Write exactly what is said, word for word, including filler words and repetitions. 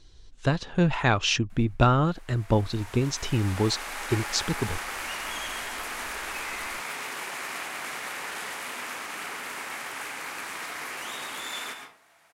That her house should be barred and bolted against him was inexplicable.